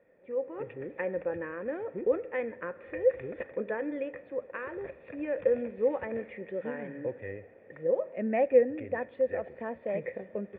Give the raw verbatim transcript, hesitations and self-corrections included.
Joghurt, mhm. eine Banane mhm. und einen Apfel mhm. und dann legst du alles hier in so eine Tüte rein. Okay. So? Megan, Duchess of Sussex und